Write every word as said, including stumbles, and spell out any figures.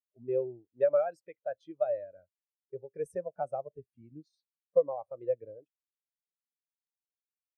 o meu, minha maior expectativa era, eu vou crescer, vou casar, vou ter filhos, formar uma família grande.